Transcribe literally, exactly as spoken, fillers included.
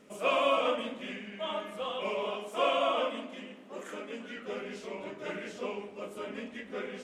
Пацаненьки, пацаненьки, пацаненьки корешок, корешок, пацаненьки корешок.